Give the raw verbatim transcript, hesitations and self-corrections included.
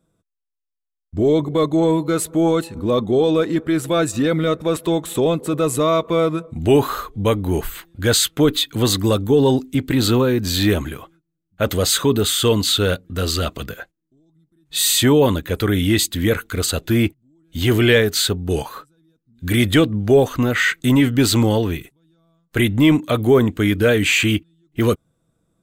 Бог богов Господь, глагола и призва землю от восток солнца до запад. Бог богов Господь возглаголал и призывает землю от восхода солнца до запада. С Сиона, который есть верх красоты, является Бог. Грядет Бог наш, и не в безмолвии. Пред Ним огонь поедающий, и во